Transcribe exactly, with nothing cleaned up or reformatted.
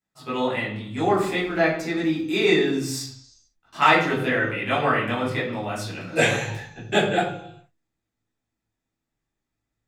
hospital and your favorite activity is hydrotherapy. Don't worry, no one's getting molested in this.